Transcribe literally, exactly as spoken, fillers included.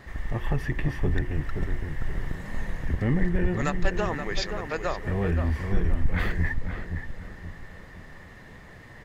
Ah, c'est qui ça derrière? Y'a un mec derrière? On n'a pas d'armes, wesh, on n'a pas d'armes. Ah ouais,